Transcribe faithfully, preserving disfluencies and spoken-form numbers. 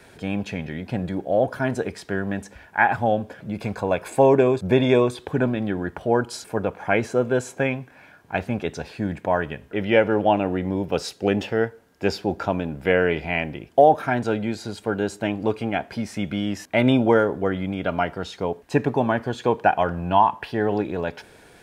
Game changer. You can do all kinds of experiments at home. You can collect photos, videos, put them in your reports. For the price of this thing, I think it's a huge bargain. If you ever want to remove a splinter, this will come in very handy. All kinds of uses for this thing, looking at P C Bs, anywhere where you need a microscope. Typical microscope that are not purely electric.